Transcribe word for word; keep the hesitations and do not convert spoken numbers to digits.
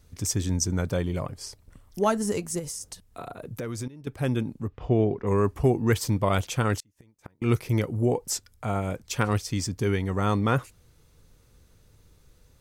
decisions in their daily lives. Why does it exist? Uh, there was an independent report or a report written by a charity think tank looking at what uh, charities are doing around math.